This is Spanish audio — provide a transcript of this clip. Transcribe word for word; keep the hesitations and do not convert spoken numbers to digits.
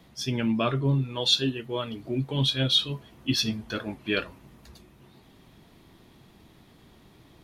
Sin embargo, no se llegó a ningún consenso y se interrumpieron.